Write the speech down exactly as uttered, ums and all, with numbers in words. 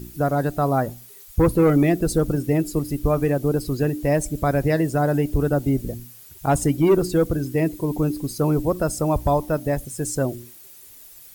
da Rádio Atalaia. Posteriormente, o senhor presidente solicitou a vereadora Suzane Teske para realizar a leitura da Bíblia. A seguir, o senhor presidente colocou em discussão e votação a pauta desta sessão.